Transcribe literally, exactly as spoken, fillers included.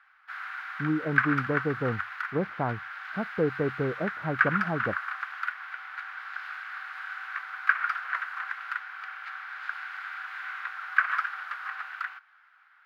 Nguyen bê vê vê, website h t t p s hai chấm hai gạch